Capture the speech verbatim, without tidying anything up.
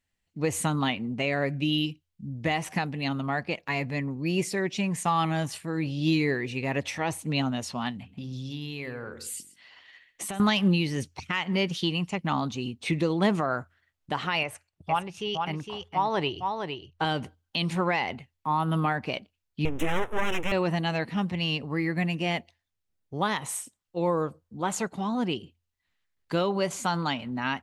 with Sunlighten. They are the best company on the market. I have been researching saunas for years. You got to trust me on this one. Years. Sunlighten uses patented heating technology to deliver the highest quantity, quantity and quality, and quality of infrared on the market. You don't want to go with another company where you're going to get less or lesser quality. Go with Sunlighten. That